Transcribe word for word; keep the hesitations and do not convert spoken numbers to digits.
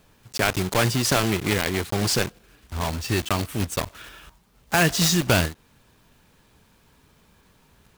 家庭关系上面越来越丰盛。好，我们谢谢庄副总。爱的记事本